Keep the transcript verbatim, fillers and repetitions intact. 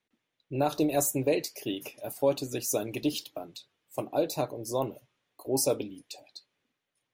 Nach dem Ersten Weltkrieg erfreute sich sein Gedichtband "Von Alltag und Sonne" großer Beliebtheit.